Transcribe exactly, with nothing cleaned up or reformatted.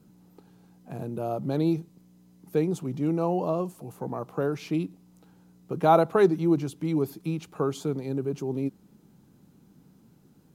And uh, many things we do know of from our prayer sheet. But God, I pray that you would just be with each person, the individual need.